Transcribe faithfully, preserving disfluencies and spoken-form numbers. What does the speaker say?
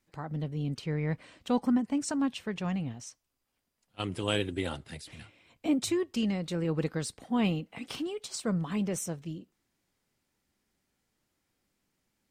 Department of the Interior. Joel Clement, thanks so much for joining us. I'm delighted to be on. Thanks, Mina. And to Dina Gilio Whitaker's point, can you just remind us of the